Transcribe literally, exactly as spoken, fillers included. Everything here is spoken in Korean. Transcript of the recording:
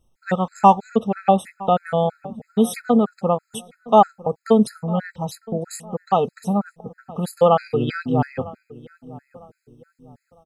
내가 과거로 돌아갈 수 있다면 어느 시간으로 돌아가고 싶을까? 어떤 장면을 다시 보고 싶을까? 이렇게 생각했거든. 그래서 너랑 또 이야기하려고.